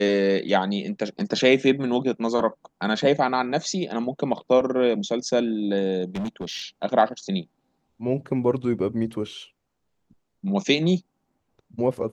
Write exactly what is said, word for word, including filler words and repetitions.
يعني انت انت شايف ايه من وجهة نظرك؟ انا شايف، انا عن نفسي انا ممكن اختار مسلسل بميت وش اخر عشر سنين. ممكن برضو يبقى بميت وش. موافقني؟ موافقة